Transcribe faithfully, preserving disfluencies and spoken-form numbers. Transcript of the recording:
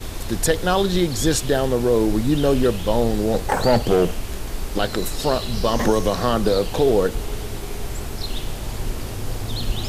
The technology exists down the road where you know your bone won't crumple like a front bumper of a Honda Accord.